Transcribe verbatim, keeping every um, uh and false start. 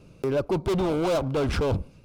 La Coupé du Web del Show.